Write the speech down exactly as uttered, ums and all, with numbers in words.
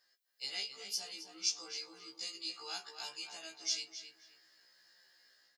Eraikuntzari buruzko liburu teknikoak argitaratu zituen.